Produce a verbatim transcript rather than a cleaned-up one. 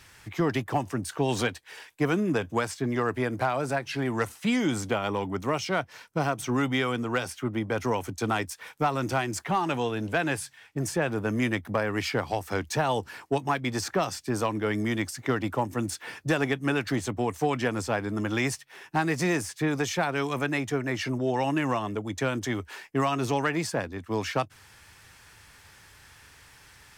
Security conference calls it. Given that Western European powers actually refuse dialogue with Russia, perhaps Rubio and the rest would be better off at tonight's Valentine's Carnival in Venice instead of the Munich Bayerischer Hof Hotel. What might be discussed is ongoing Munich Security Conference delegate military support for genocide in the Middle East. And it is to the shadow of a NATO nation war on Iran that we turn to. Iran has already said it will shut